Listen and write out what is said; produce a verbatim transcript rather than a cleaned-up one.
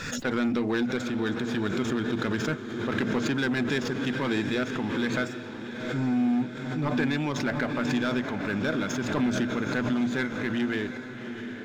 estar dando vueltas y vueltas y vueltas sobre tu cabeza, porque posiblemente ese tipo de ideas complejas mmm, no tenemos la capacidad de comprenderlas. Es como si, por ejemplo, un ser que vive